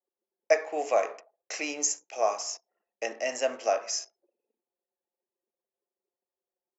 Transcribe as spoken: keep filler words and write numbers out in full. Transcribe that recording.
Aquavite Cleans Plus and Enzyme Plus.